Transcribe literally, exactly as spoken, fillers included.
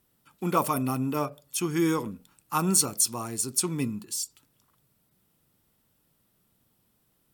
und aufeinander zu hören, ansatzweise zumindest.